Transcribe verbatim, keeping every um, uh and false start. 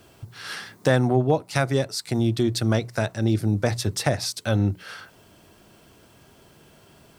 then, well, what caveats can you do to make that an even better test? And